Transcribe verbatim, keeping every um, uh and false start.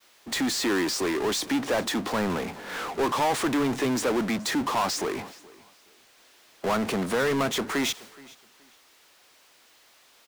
too seriously or speak that too plainly, or call for doing things that would be too costly. One can very much appreciate